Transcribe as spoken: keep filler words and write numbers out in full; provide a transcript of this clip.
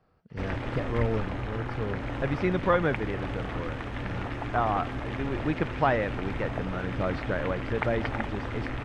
Yeah, get rolling. Have you seen the promo video they've done for it? Uh, we, we could play it, but we get demonetized straight away. So basically, just it's